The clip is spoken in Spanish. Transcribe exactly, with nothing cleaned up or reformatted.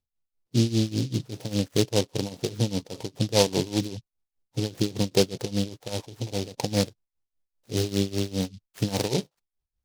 Y, y pues también es que de todas formas, pues uno está acostumbrado a lo suyo. O sea, si de pronto allá tu amigo está acostumbrado a ir a comer eh, sin arroz,